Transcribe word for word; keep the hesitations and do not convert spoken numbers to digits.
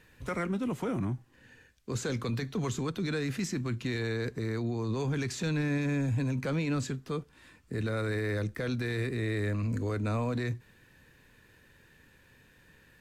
¿Realmente lo fue o no? O sea, el contexto por supuesto que era difícil porque eh, hubo dos elecciones en el camino, ¿cierto? Eh, la de alcaldes, eh, gobernadores.